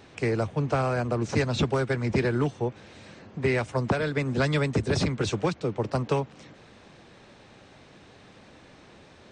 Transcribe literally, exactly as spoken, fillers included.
Que la Junta de Andalucía no se puede permitir el lujo de afrontar el, el año veintitrés sin presupuesto y, por tanto,